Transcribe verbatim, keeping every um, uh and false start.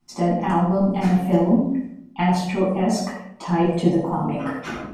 It's an album and a film, Astro-esque, tied to the comic.